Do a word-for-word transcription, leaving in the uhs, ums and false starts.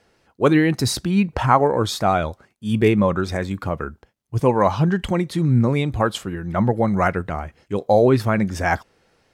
Whether you're into speed, power, or style, eBay Motors has you covered. With over one hundred twenty-two million parts for your number one ride or die, you'll always find exactly